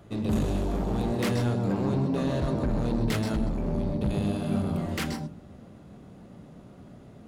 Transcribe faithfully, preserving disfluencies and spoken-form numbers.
Going down, going down, going down, going down.